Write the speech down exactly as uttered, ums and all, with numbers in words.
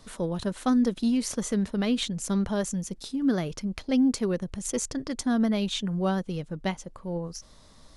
For what a fund of useless information some persons accumulate and cling to with a persistent determination worthy of a better cause.